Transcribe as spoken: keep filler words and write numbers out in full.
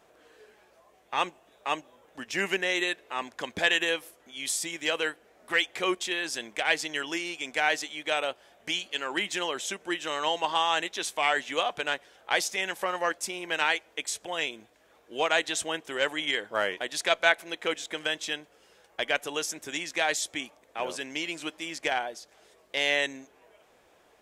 I'm I'm rejuvenated. I'm competitive. You see the other great coaches and guys in your league and guys that you got to beat in a regional or super regional in Omaha, and it just fires you up. And I, I stand in front of our team and I explain what I just went through every year. Right. I just got back from the coaches convention. I got to listen to these guys speak. I yep. was in meetings with these guys. And